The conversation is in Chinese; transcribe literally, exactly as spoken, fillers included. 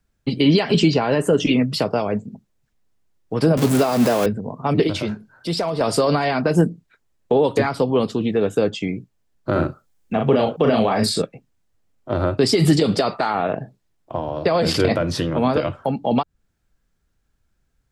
也也一样，一群小孩在社区里面不晓得在玩什么，我真的不知道他们在玩什么，他们就一群，就像我小时候那样，但是我有跟他说不能出去这个社区，嗯，那不能不能玩水，嗯哼，所以限制就比较大了。哦，这样会担心我妈，我我妈